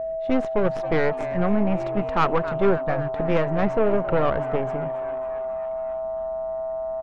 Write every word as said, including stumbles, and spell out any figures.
She is full of spirits and only needs to be taught what to do with them to be as nice a little girl as Daisy.